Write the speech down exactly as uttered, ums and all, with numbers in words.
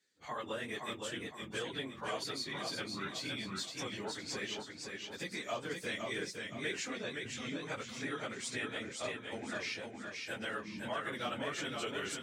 parlaying it into it, building processes and routines for the organization. I think the other thing is make sure that you have a clear understanding of ownership, and their marketing automations or there's